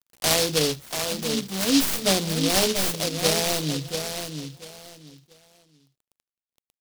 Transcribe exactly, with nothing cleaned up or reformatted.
harder, harder, embrace them once again.